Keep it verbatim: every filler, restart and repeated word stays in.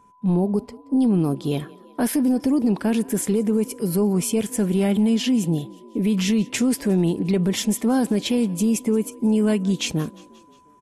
Могут немногие. Особенно трудным кажется следовать зову сердца в реальной жизни, ведь жить чувствами для большинства означает действовать нелогично.